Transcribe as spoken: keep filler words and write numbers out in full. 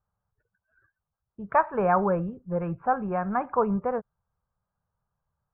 Ikasle hauei bere hitzaldia nahiko interesgarria iruditu zaie.